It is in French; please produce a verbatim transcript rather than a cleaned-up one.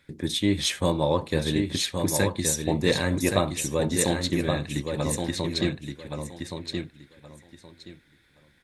Petit, je vais au Maroc, il y avait les petits coussins qui se vendaient à un dirham, tu vois, dix centimes, euh, l'équivalent de dix centimes.